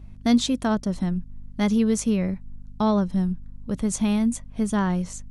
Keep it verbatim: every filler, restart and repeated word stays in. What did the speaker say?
Then she thought of him, that he was here, all of him, with his hands, his eyes,